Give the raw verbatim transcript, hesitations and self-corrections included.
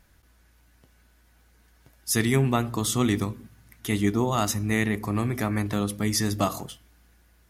Sería un banco sólido, que ayudó a ascender económicamente a los Países Bajos.